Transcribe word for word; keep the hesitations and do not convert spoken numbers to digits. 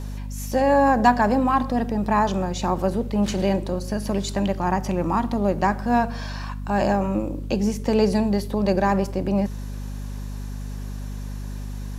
Să, dacă avem martori prin preajmă și au văzut incidentul, să solicităm declarațiile martorului. Dacă uh, există leziuni destul de grave, este bine